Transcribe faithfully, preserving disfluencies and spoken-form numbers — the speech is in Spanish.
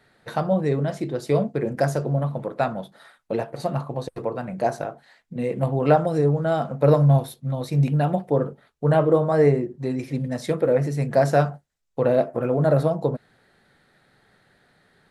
quejamos de una situación, pero en casa cómo nos comportamos, o las personas cómo se comportan en casa. Eh, nos burlamos de una, perdón, nos, nos indignamos por una broma de, de discriminación, pero a veces en casa, por, a- por alguna razón,